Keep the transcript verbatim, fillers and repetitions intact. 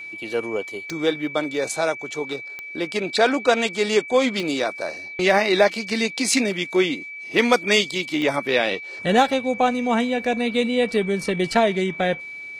की जरूरत है। ट्यूबवेल भी बन गया, सारा कुछ हो गया, लेकिन चालू करने के लिए कोई भी नहीं आता है। यहाँ इलाके के लिए किसी ने भी कोई हिम्मत नहीं की कि यहाँ पे आए। इलाके को पानी मुहैया करने के लिए ट्यूबवेल से बिछाई गई पाइप